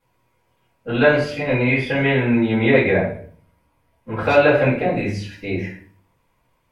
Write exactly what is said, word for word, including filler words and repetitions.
Llan sin n yismilen yemyagen, mxallafen kan di tseftit.